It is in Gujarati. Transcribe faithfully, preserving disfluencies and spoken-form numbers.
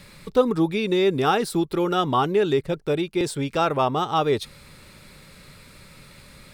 ગૌતમઋગીને ન્યાયસૂત્રોના માન્ય લેખક તરીકે સ્વીકારવામાં આવે છે.